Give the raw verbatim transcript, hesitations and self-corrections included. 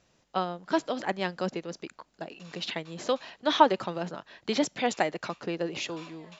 um cause those auntie uncles they don't speak like English Chinese so know how they converse or not they just press like the calculator they show you